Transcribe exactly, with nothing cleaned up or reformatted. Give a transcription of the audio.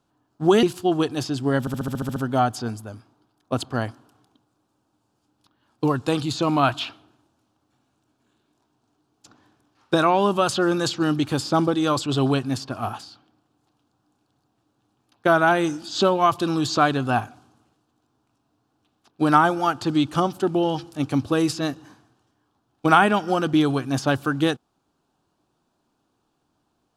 faithful witnesses wherever God sends them. Let's pray. Lord, thank you so much that all of us are in this room because somebody else was a witness to us. God, I so often lose sight of that. When I want to be comfortable and complacent, when I don't want to be a witness, I forget